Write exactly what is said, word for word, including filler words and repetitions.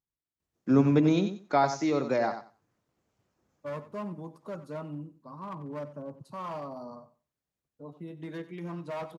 लुम्बिनी, काशी और गया। गौतम बुद्ध का जन्म कहाँ हुआ था? अच्छा, तो फिर डायरेक्टली हम जा चुके